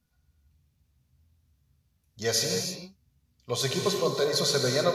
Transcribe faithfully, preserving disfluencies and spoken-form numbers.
Y así, los equipos fronterizos se veían